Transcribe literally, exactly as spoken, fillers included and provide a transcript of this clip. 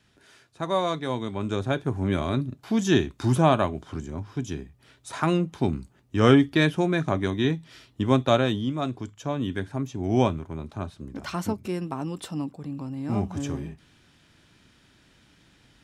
사과 가격을 먼저 살펴보면 후지, 부사라고 부르죠. 후지, 상품, 열 개 소매 가격이 이번 달에 이만 구천이백삼십오 원으로 나타났습니다. 다섯 개는 만 오천 원 꼴인 거네요. 어, 그렇죠. 네.